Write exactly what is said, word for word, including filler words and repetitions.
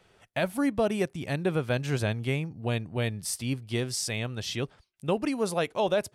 Everybody at the end of Avengers Endgame, when when Steve gives Sam the shield, nobody was like, oh, that's